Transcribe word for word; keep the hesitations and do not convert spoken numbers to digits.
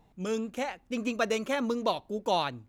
มึงแค่จริงๆประเด็นแค่มึงบอกกูก่อน